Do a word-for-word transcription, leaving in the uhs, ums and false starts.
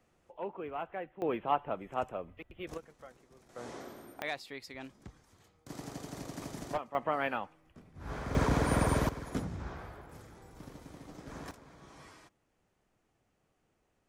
Oakley, last guy's pool. He's hot tub. He's hot tub. Keep looking front. Keep looking front. I got streaks again. Front, front, front right now.